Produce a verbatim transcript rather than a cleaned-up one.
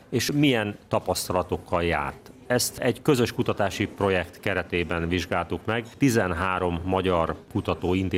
és milyen tapasztalatokkal járt. Ezt egy közös kutatási projekt keretében vizsgáltuk meg. tizenhárom magyar kutatóintézet